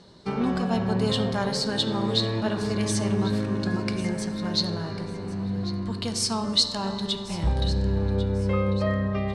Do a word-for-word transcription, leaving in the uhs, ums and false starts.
Nunca vai poder juntar as suas mãos para oferecer uma fruta a uma criança flagelada, porque é só uma estátua de pedra.